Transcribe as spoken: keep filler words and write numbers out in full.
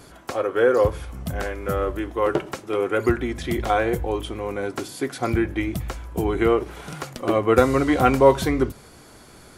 are aware of, and uh, we've got the Rebel T three i, also known as the six hundred D over here, uh, but I'm going to be unboxing the